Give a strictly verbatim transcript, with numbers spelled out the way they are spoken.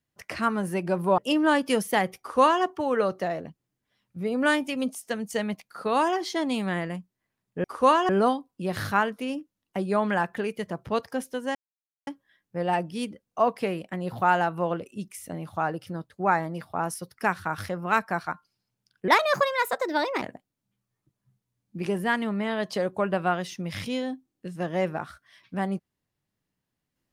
כמה זה גבוה. אם לא הייתי עושה את כל הפעולות האלה, ואם לא הייתי מצטמצמת כל השנים האלה, כל לא יכלתי היום להקליט את הפודקאסט הזה, ולהגיד, אוקיי, אני יכולה לעבור ל-X, אני יכולה לקנות Y, אני יכולה לעשות ככה, חברה ככה. לא היינו יכולים לעשות את הדברים האלה. בגלל זה אני אומרת שלכל דבר יש מחיר ורווח, ואני